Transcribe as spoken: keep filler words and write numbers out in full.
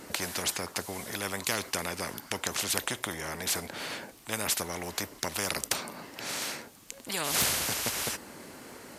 Kiintoista, että kun Eleven käyttää näitä poikkeuksellisia kykyjä, niin sen nenästä valuu tippa verta. Joo.